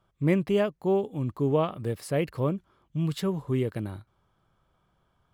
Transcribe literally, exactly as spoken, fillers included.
ᱢᱮᱱᱛᱮᱭᱟᱜ ᱠᱚ ᱩᱱᱠᱩᱣᱟᱜ ᱳᱭᱮᱵᱥᱟᱭᱤᱴ ᱠᱷᱚᱱ ᱢᱩᱪᱷᱟᱹᱣ ᱦᱩᱭ ᱟᱠᱟᱱᱟ ᱾